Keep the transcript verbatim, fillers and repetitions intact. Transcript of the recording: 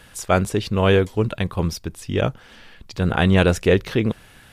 zwanzig neue Grundeinkommensbezieher, die dann ein Jahr das Geld kriegen.